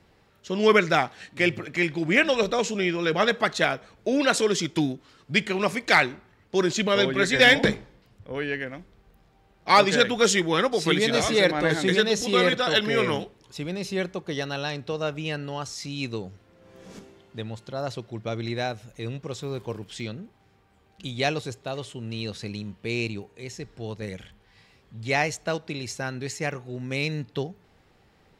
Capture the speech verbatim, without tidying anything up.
Eso no es verdad. Que el, que el gobierno de los Estados Unidos le va a despachar una solicitud de que una fiscal por encima Oye, del presidente. Que no. Oye, que no. Ah, okay. Dices tú que sí. Bueno, pues si felicidades. Bien es cierto, si bien es cierto que, el mío no. Si bien es cierto que Jan Alain todavía no ha sido demostrada su culpabilidad en un proceso de corrupción y ya los Estados Unidos, el imperio, ese poder, ya está utilizando ese argumento